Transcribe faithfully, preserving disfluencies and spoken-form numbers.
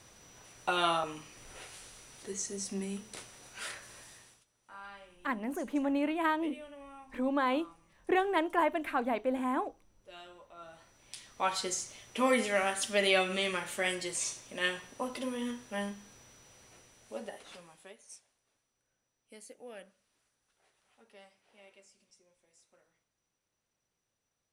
Um, this is me. อ่านหนังสือพิมพ์วันนี้หรือยังรู้ไหมเรื่องนั้นกลายเป็นข่าวใหญ่ไปแล้ว Watch this Toys R Us video of me and my friend just you know walking around man would that show my face yes it would okay yeah I guess you can see my face whatever